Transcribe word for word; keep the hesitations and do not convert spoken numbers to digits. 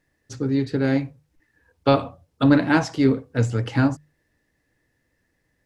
with you today, but I'm gonna ask you as the counselor